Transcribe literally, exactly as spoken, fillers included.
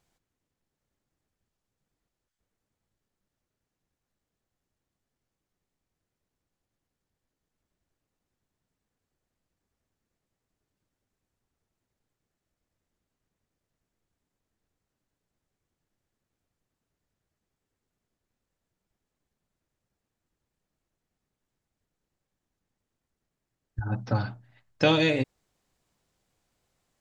Ah, tá. Então, é,